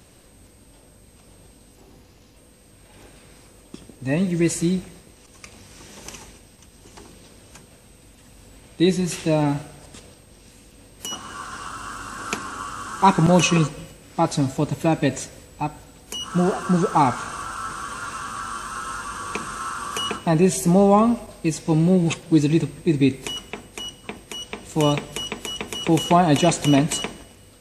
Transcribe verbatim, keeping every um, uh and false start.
Then you will see this is the up motion button for the flatbed. Up, move, move up. And this small one is for move with a little, little bit for for fine adjustment.